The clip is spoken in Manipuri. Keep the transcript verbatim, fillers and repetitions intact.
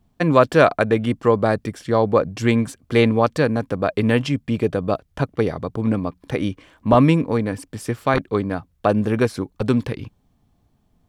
ꯄ꯭ꯂꯦꯟ ꯋꯥꯇꯔ ꯑꯗꯒꯤ ꯄ꯭ꯔꯣꯕꯥꯏꯌꯣꯇꯤꯛꯁ ꯌꯥꯎꯕ ꯗ꯭ꯔꯤꯡꯛꯁ ꯄ꯭ꯂꯦꯟ ꯋꯥꯇꯔ ꯅꯠꯇꯕ ꯑꯦꯅꯔꯖꯤ ꯄꯤꯒꯗꯕ ꯊꯛꯄ ꯌꯥꯕ ꯄꯨꯝꯅꯃꯛ ꯊꯛꯏ ꯃꯃꯤꯡ ꯑꯣꯏꯅ ꯁ꯭ꯄꯦꯁꯤꯐꯥꯏꯗ ꯑꯣꯏꯅ ꯄꯟꯗ꯭ꯔꯒꯁꯨ ꯑꯗꯨꯝ ꯊꯛꯏ꯫